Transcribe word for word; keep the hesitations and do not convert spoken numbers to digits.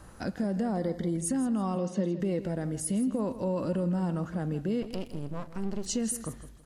Kada reprisano allo sarebbe para me cinque o romano hramibbe e Ivo Andricesco.